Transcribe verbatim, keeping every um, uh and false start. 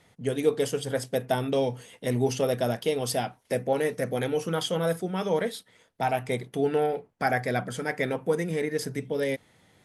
Yo digo que eso es respetando el gusto de cada quien. O sea, te pone, te ponemos una zona de fumadores para que tú no, para que la persona que no puede ingerir ese tipo de